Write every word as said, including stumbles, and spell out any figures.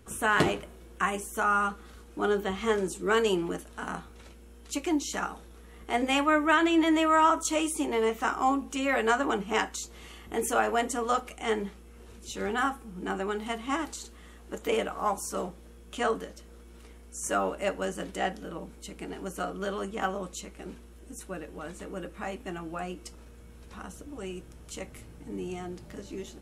side, I saw one of the hens running with a chicken shell. And they were running and they were all chasing, and I thought, oh dear, another one hatched. And so I went to look, and sure enough, another one had hatched, but they had also killed it. So it was a dead little chicken. It was a little yellow chicken. That's what it was. It would have probably been a white, possibly chick in the end, because usually